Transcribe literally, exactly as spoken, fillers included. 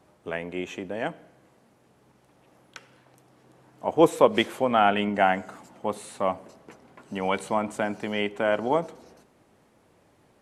lengés ideje. A hosszabbik fonálingánk hossza nyolcvan centiméter volt.